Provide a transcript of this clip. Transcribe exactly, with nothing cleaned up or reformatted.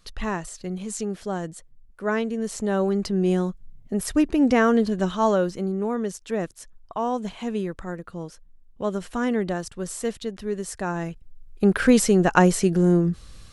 swept past in hissing floods, grinding the snow into meal, and sweeping down into the hollows in enormous drifts all the heavier particles, while the finer dust was sifted through the sky, increasing the icy gloom.